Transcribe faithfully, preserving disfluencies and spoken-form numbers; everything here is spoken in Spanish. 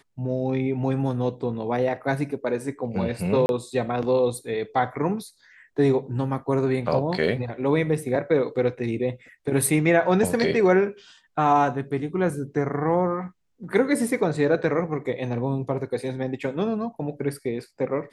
muy, muy monótono, vaya, casi que parece como Ujú. estos llamados eh, pack rooms. Te digo, no me acuerdo bien Ok, cómo, mira, lo voy a investigar, pero, pero te diré. Pero sí, mira, ok. honestamente igual ah, de películas de terror, creo que sí se considera terror porque en alguna parte de ocasiones me han dicho, no, no, no, ¿cómo crees que es terror?